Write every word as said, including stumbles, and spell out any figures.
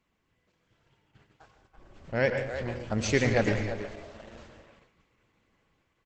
All right, I'm shooting heavy.